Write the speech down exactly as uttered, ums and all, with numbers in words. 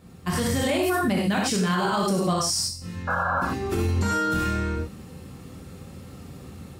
Geleverd met Nationale Autopas.